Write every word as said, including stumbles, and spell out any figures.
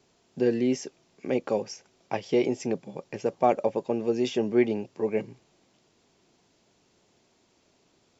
The Lee's macaws are here in Singapore as a part of a conservation breeding programme.